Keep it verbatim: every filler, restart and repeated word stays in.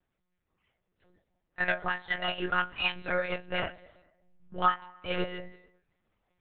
And the question that you want to answer is this: what is